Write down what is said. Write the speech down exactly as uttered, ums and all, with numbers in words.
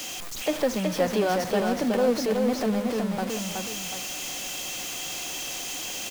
Estas iniciativas permiten producir netamente un impacto.